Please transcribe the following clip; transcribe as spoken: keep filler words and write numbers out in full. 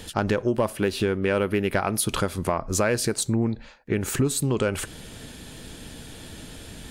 an der Oberfläche mehr oder weniger anzutreffen war. Sei es jetzt nun in Flüssen oder in